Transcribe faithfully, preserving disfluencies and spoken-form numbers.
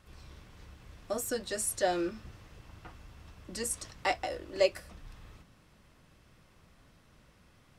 also just um just I, I like